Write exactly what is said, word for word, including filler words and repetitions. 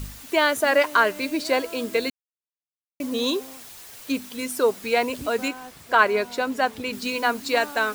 तें आसा रे आर्टिफिशियल इंटेलिजन्स न्ही, कितली सोंपी आनी अदीक कार्यक्षम जातली जीण आमची आतां.